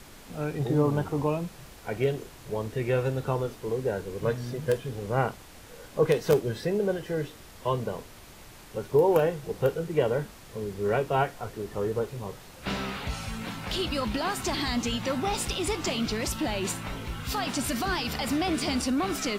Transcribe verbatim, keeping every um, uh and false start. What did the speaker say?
uh, into Ooh. your Necrogolem. Again, one to give in the comments below, guys. I would like mm-hmm. to see pictures of that. Okay, so we've seen the miniatures unbuilt. Let's go away, we'll put them together, and we'll be right back after we tell you about some hubs. Keep your blaster handy, the West is a dangerous place. Fight to survive as men turn to monsters